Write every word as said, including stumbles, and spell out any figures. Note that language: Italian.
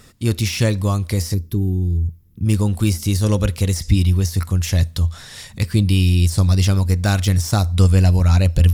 io ti scelgo anche se tu mi conquisti solo perché respiri, questo è il concetto. E quindi insomma diciamo che Dargen sa dove lavorare per